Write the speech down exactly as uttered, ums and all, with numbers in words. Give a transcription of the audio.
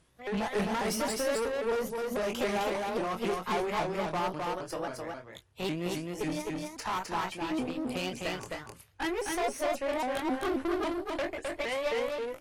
If my sister was like, you know, I would have no problem whatsoever. He is top notch, hands down. I'm just so frustrated.